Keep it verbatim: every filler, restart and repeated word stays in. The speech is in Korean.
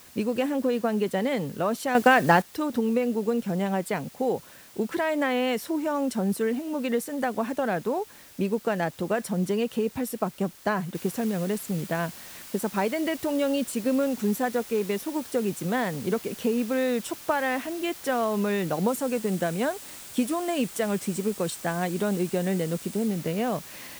미국의 한 고위 관계자는 러시아가 나토 동맹국은 겨냥하지 않고 우크라이나에 소형 전술 핵무기를 쓴다고 하더라도 미국과 나토가 전쟁에 개입할 수밖에 없다 이렇게 설명을 했습니다. 그래서 바이든 대통령이 지금은 군사적 개입에 소극적이지만 이렇게 개입을 촉발할 한계점을 넘어서게 된다면 기존의 입장을 뒤집을 것이다 이런 의견을 내놓기도 했는데요.